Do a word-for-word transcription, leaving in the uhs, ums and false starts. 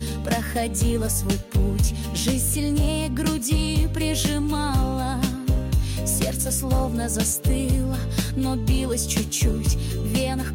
проходила свой путь. Жизнь сильнее к груди прижимала, сердце словно застыло, но билось чуть-чуть в венах.